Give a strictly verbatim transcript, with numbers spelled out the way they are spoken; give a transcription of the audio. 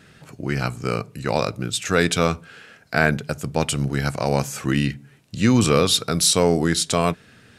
We have the Y A L administrator, and at the bottom we have our three users. And so we start